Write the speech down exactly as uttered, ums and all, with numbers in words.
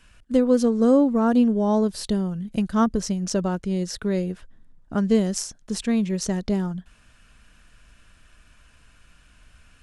There was a low, rotting wall of stone encompassing Sabathier's grave. On this, the stranger sat down.